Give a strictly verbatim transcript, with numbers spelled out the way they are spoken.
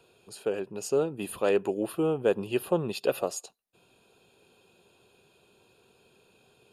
Verhältnisse wie freie Berufe werden hiervon nicht erfasst.